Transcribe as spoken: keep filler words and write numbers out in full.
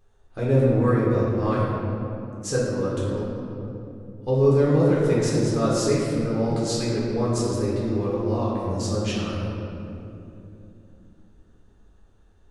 "I never worry about mine," said the mud turtle. "Although their mother thinks it is not safe for them all to sleep at once as they do on a log in the sunshine."